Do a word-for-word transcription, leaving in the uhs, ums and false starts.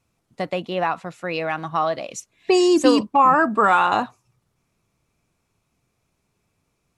that they gave out for free around the holidays. Baby so, Barbara.